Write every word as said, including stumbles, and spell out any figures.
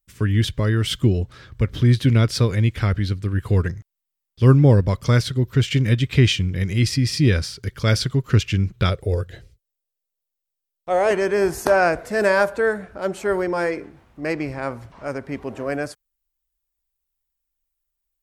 for use by your school, but please do not sell any copies of the recording. Learn more about classical Christian education and A C C S at classical christian dot org. All right, it is uh, ten after. I'm sure we might maybe have other people join us.